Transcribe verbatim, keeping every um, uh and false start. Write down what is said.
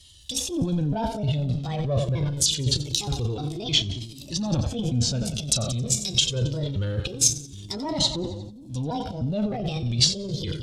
To see women roughly held by rough men on the streets of the capital of the nation is not a pleasing sight to Kentuckians and red-blooded Americans, and let us hope the like will never again be seen here.